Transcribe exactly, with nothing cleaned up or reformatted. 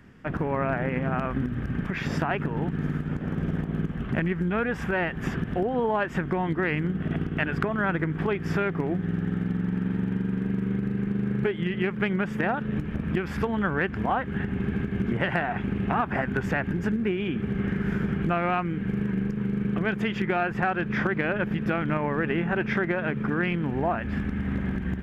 or a um, push cycle, and you've noticed that all the lights have gone green and it's gone around a complete circle, but you, you've been missed out, you're still in a red light. Yeah, I've had this happen to me. No, um, I'm going to teach you guys how to trigger, if you don't know already, how to trigger a green light.